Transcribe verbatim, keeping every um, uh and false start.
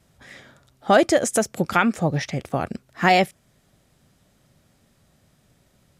Heute ist das Programm vorgestellt worden. H F